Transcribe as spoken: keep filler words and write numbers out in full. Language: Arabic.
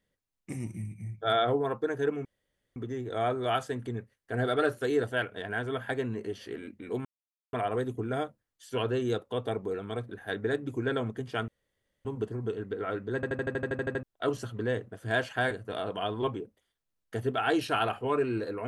فهو ربنا كرمهم بدي، قال عسى يمكن كان هيبقى بلد فقيره فعلا. يعني عايز اقول لك حاجه، ان الش- ال- الامه العربيه دي كلها، السعوديه بقطر بالامارات، الح- البلاد دي كلها لو ما كانش عندهم بترول، الب- البلاد اوسخ بلاد ما فيهاش حاجه، تبقى على الابيض، كانت تبقى عايشه على حوار ال- العمله